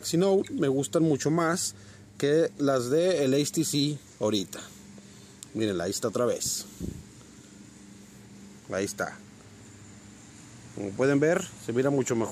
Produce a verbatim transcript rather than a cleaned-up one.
Snow me gustan mucho más que las de el H T C ahorita. Miren, ahí está otra vez. Ahí está. Como pueden ver, se mira mucho mejor.